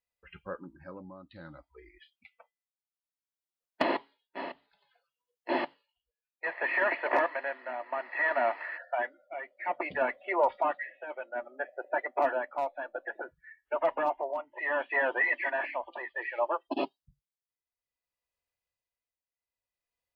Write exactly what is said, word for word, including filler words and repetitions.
Department in Helen, Montana, please. It's the Sheriff's Department in uh, Montana. I, I copied uh, Kilo Fox seven and I missed the second part of that call time, but this is November Alpha one Sierra Sierra, the International Space Station, over.